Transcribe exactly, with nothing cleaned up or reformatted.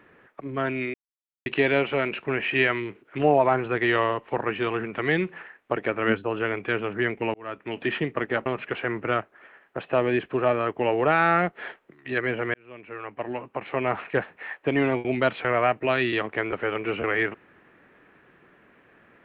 En Piqueres ens coneixíem molt abans de que jo fos regidor de l'Ajuntament, perquè a través dels geganters doncs, havíem col·laborat moltíssim, perquè doncs, que sempre estava disposada a col·laborar i a més a més doncs, era una persona que tenia una conversa agradable i el que hem de fer doncs, és agrair